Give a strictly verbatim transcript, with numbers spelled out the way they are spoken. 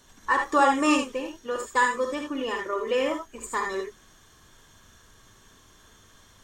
Actualmente, los tangos de Julián Robledo están olvidados.